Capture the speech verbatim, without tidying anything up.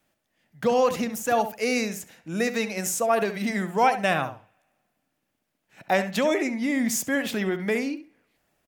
God himself is living inside of you right now and joining you spiritually with me